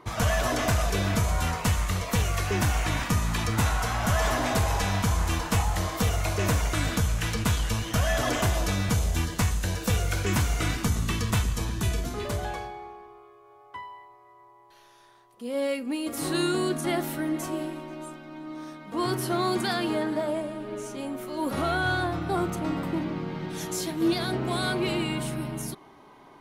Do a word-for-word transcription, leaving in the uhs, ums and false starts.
Gave me two different tears， 不同的眼泪，幸福和痛苦，像阳光与雨水。